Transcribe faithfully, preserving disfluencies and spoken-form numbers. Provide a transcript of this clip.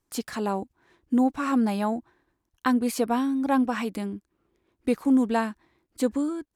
आथिखालाव न' फाहामनायाव आं बेसेबां रां बाहायदों, बेखौ नुब्ला जोबोद